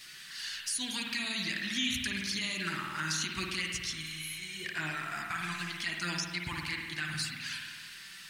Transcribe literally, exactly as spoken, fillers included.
Son recueil Lire Tolkien chez Pocket, qui est euh, apparu en deux mille quatorze et pour lequel il a reçu